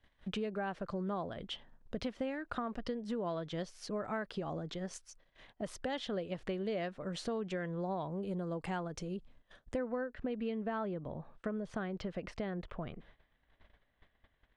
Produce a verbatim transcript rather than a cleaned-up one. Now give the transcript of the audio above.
geographical knowledge, but if they are competent zoologists or archaeologists, especially if they live or sojourn long in a locality, their work may be invaluable from the scientific standpoint.